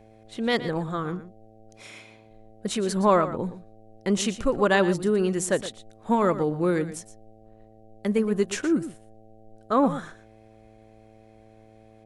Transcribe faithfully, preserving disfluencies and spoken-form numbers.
She meant no harm. But she was horrible, and she put what I was doing into such horrible words. And they were the truth. Oh,